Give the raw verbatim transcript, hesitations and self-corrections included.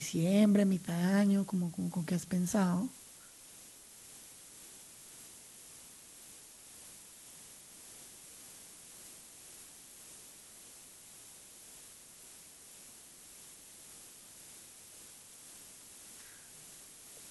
diciembre, mitad de año, como, como, como que has pensado.